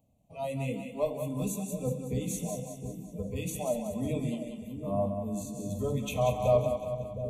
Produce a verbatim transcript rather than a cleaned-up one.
nine eight. Well, if you listen to the bass line, the bass line really um, is, is very chopped up.